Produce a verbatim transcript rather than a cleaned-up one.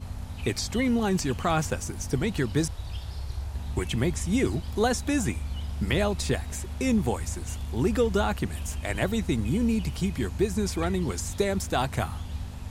It streamlines your processes to make your business, which makes you less busy. Mail checks, invoices, legal documents, and everything you need to keep your business running with Stamps dot com.